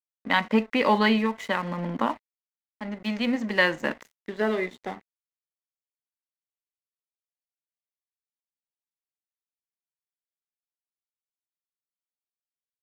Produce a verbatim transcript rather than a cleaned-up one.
Yani pek bir olayı yok şey anlamında. Hani bildiğimiz bir lezzet. Güzel o yüzden.